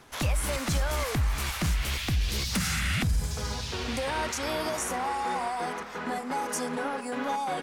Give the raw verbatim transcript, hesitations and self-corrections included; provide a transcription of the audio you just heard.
더 지그싹 만나지 너 유맥